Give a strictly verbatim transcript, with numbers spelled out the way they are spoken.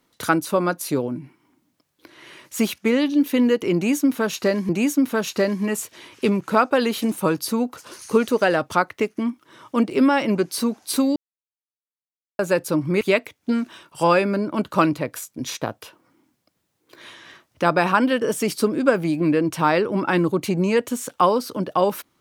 Transformation. Sich bilden findet in diesem Verständnis, diesem Verständnis im körperlichen Vollzug kultureller Praktiken und immer in Bezug zu Auseinandersetzung mit Objekten, Räumen und Kontexten statt. Dabei handelt es sich zum überwiegenden Teil um ein routiniertes Aus- und Auf